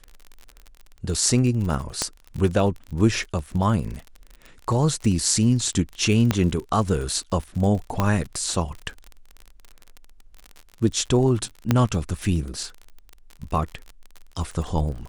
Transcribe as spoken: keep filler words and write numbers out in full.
The Singing Mouse, without wish of mine, caused these scenes to change into others of more quiet sort, which told not of the fields, but of the home.